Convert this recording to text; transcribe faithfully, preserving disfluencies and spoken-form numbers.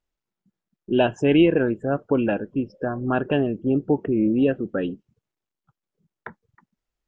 Las series realizadas por la artista marcan el tiempo que vivía su país.